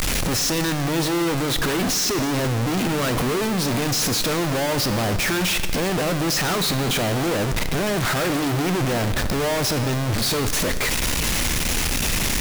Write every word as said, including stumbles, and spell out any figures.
The sin and misery of this great city have beaten like waves against the stone walls of my church and of this house in which I live, and I have hardly heeded them. The walls have been so thick.